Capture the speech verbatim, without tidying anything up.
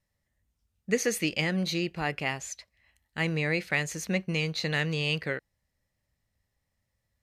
This is the M G Podcast. I'm Mary Frances McNinch, and I'm the anchor.